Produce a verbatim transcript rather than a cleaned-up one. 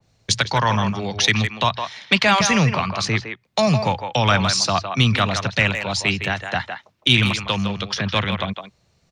koronan vuoksi, mutta mikä on sinun kantasi? Onko olemassa minkälaista pelkoa siitä, että ilmastonmuutoksen torjunta on